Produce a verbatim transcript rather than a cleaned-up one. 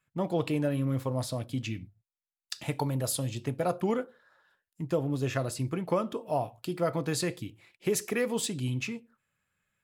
Não coloquei ainda nenhuma informação aqui de recomendações de temperatura, então vamos deixar assim por enquanto. Ó, o que, que vai acontecer aqui? Reescreva o seguinte,